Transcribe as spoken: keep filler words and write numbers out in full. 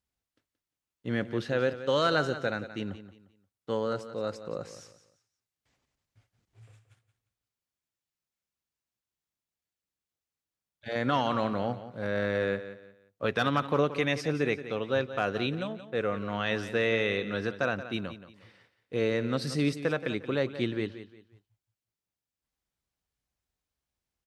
Y me puse a ver todas las de Tarantino. Todas, todas, todas. Eh, no, no, no. Eh, ahorita no me acuerdo quién es el director del Padrino, pero no es de, no es de Tarantino. Eh, no sé si viste la película de Kill Bill.